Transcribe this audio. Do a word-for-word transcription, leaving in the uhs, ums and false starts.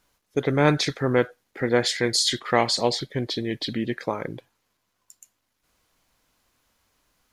The demand to permit pedestrians to cross also continued to be declined.